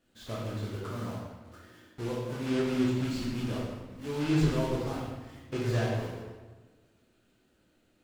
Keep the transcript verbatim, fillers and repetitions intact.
statements of the kernel. What do you ever use P C B dump? You'll use it all the time. Exactly.